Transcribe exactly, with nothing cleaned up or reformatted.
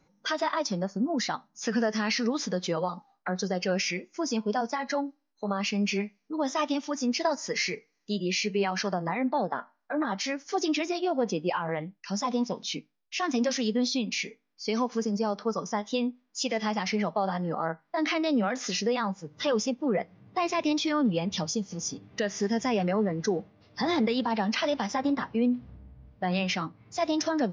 他在爱犬的坟墓上，此刻的他是如此的绝望。而就在这时，父亲回到家中，后妈深知，如果夏天父亲知道此事，弟弟势必要受到男人暴打，而哪知父亲直接越过姐弟二人，朝夏天走去，上前就是一顿训斥。随后父亲就要拖走夏天，气得他想伸手暴打女儿，但看见女儿此时的样子，他有些不忍，但夏天却用语言挑衅父亲。这次他再也没有忍住，狠狠的一巴掌差点把夏天打晕。晚宴上，夏天穿着